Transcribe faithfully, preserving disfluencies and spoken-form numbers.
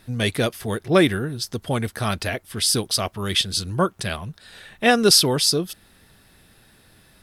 and make up for it later as the point of contact for Silk's operations in Merktown and the source of